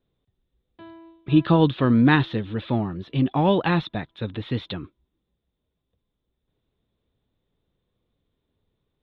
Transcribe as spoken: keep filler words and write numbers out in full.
He called for massive reforms in all aspects of the system.